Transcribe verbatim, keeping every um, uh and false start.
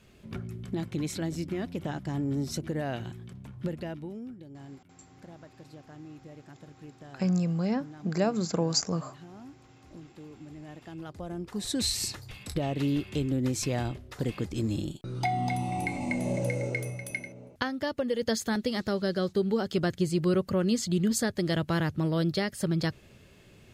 Nah, kini selanjutnya kita akan segera bergabung dengan kerabat kerja kami dari kantor berita Аниме для взрослых. Untuk mendengarkan laporan khusus dari Indonesia berikut ini. Angka penderita stunting atau gagal tumbuh akibat gizi buruk kronis di Nusa Tenggara Barat melonjak semenjak